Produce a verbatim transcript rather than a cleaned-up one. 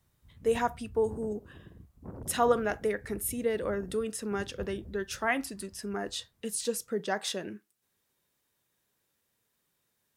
They have people who tell them that they're conceited or doing too much, or they, they're trying to do too much. It's just projection.